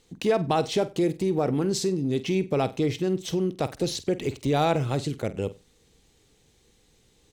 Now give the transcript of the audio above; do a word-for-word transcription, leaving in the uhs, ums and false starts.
کینٛہہ بادشاہ کیرتی ورمن سٕنٛدۍ نیٚچِوۍ پلاکشین ژھُن تختس پٮ۪ٹھ اختیار حٲصِل کرنہٕ